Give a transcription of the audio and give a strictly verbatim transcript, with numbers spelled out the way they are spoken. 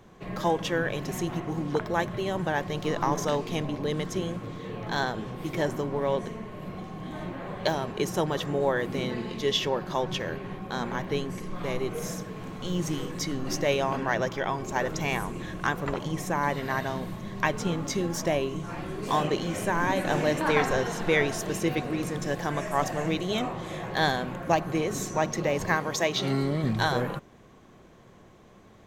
culture and to see people who look like them, but I think it also can be limiting um, because the world um, is so much more than just short culture. Um, I think that it's easy to stay on, right, like your own side of town. I'm from the east side, and I don't, I tend to stay on the east side unless there's a very specific reason to come across Meridian, um, like this, like today's conversation. Mm, um,